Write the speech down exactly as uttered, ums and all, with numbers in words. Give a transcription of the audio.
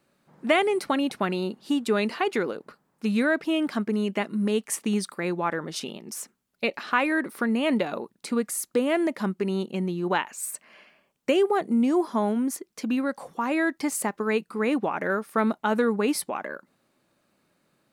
Then in twenty twenty, he joined Hydraloop, the European company that makes these gray water machines. It hired Fernando to expand the company in the U S. They want new homes to be required to separate gray water from other wastewater.